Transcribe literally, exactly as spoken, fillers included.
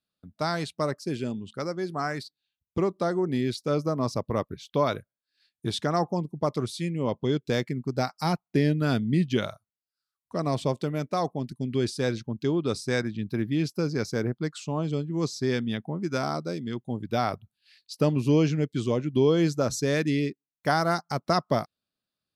fundamentais para que sejamos cada vez mais protagonistas da nossa própria história. Este canal conta com o patrocínio e o apoio técnico da Atena Mídia. O canal Software Mental conta com duas séries de conteúdo, a série de entrevistas e a série Reflexões, onde você é minha convidada e meu convidado. Estamos hoje no episódio dois da série Cara a Tapa.